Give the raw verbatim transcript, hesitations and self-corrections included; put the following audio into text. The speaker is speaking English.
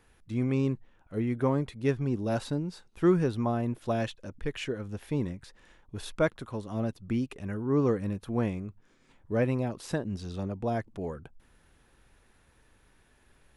Do you mean, are you going to give me lessons? Through his mind flashed a picture of the phoenix, with spectacles on its beak and a ruler in its wing, writing out sentences on a blackboard.